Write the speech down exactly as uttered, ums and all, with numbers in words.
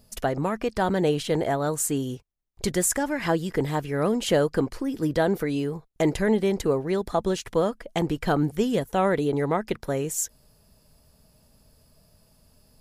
by Market Domination, L L C. To discover how you can have your own show completely done for you and turn it into a real published book and become the authority in your marketplace,